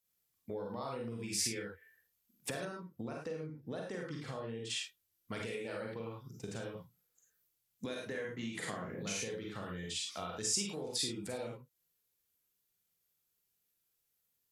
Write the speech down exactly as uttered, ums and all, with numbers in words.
more modern movies here. Venom, let them, let there be carnage. Am I getting that right, Bo? The title? Let There Be Carnage. Let There Be Carnage. Uh, the sequel to Venom.